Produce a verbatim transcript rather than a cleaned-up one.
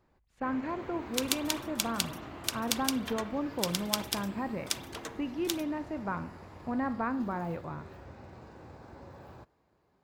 ᱥᱟᱸᱜᱷᱟᱨ ᱫᱚ ᱦᱩᱭ ᱞᱮᱱᱟ ᱥᱮ ᱵᱟᱝ ᱟᱨ ᱵᱟᱝ ᱡᱚᱵᱚᱱ ᱠᱚ ᱱᱚᱣᱟ ᱥᱟᱸᱜᱷᱟᱨ ᱨᱮ ᱥᱤᱜᱤᱞ ᱞᱮᱱᱟ ᱥᱮ ᱵᱟᱝ ᱚᱱᱟ ᱵᱟᱝ ᱵᱟᱲᱟᱭᱚᱜᱼᱟ ᱾